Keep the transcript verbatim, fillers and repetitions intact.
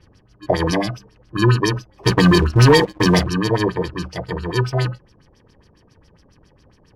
Además, Lugo se convirtió en la primera deportista portuguesa